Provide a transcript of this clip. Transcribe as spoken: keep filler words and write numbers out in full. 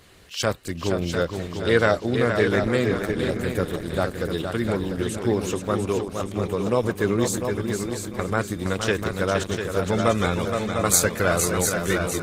Chattegong era una delle menti dell'attentato di Dacca del primo luglio scorso, quando appunto nove terroristi armati di macete, Kalashnikov e bomba a mano massacrarono venti